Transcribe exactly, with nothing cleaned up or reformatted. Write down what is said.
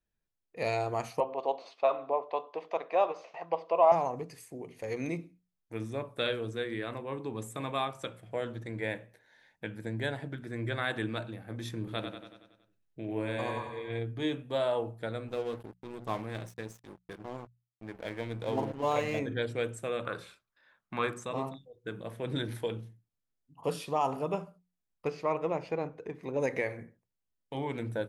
آه، مع شوية بطاطس، فاهم بقى، بتقعد تفطر كده. بس بحب افطره على عربية الفول، فاهمني؟ بالظبط ايوه زي انا برضو، بس انا بقى عكسك في حوار البتنجان. البتنجان احب البتنجان عادي المقلي، ما احبش المخلل. اه وبيض بقى والكلام دوت، وفول وطعمية اساسي وكده، نبقى جامد قوي. ممكن بعد والله. كده شوية سلطة، مية سلطة، اه تبقى فل الفل. نخش بقى على الغدا. نخش بقى على الغدا عشان انت في الغدا جامد. قول انت